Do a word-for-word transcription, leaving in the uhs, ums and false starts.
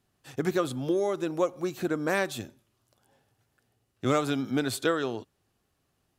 It becomes more than what we could imagine. When I was in ministerial